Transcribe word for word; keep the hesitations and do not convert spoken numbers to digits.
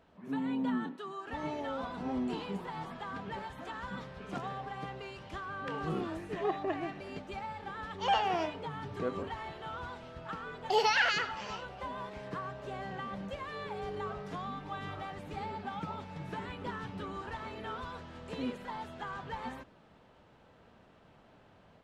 Venga tu reino y se establezca sobre mi casa, sobre mi tierra. Venga tu reino, haga tu voluntad aquí en la tierra como en el cielo. Venga tu reino y se establezca.